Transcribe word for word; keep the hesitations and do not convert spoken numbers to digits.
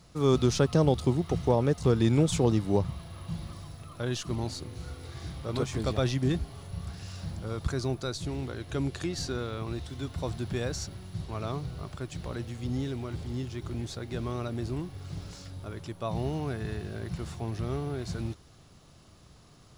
de chacun d'entre vous pour pouvoir mettre les noms sur les voix. Allez, je commence. Bah, moi, je suis plaisir. Papa J B. Euh, présentation, bah, comme Chris, euh, on est tous deux profs de P S. Voilà. Après, tu parlais du vinyle. Moi, le vinyle, j'ai connu ça gamin à la maison, avec les parents et avec le frangin. Et ça nous